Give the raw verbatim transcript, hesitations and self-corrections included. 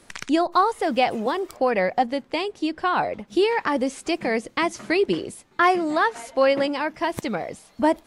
You'll also get one quarter of the thank you card. Here are the stickers as freebies. I love spoiling our customers, but